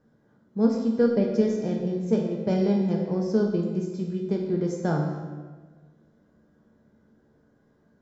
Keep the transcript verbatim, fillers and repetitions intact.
Mosquito patches and insect repellent have also been distributed to the staff